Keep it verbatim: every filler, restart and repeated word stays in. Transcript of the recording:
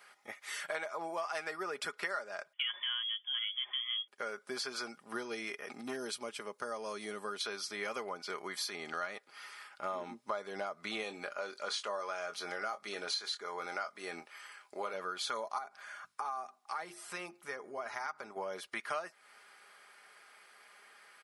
And well, and they really took care of that. Uh, this isn't really near as much of a parallel universe as the other ones that we've seen, right? Um, mm-hmm. By there not being a, a Star Labs, and there not being a Cisco, and there not being whatever. So I, uh, I think that what happened was because